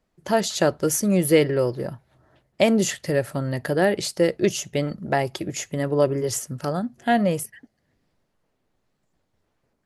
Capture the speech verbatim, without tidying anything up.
Taş çatlasın yüz elli oluyor. En düşük telefon ne kadar? İşte üç bin, belki üç bine bulabilirsin falan. Her neyse.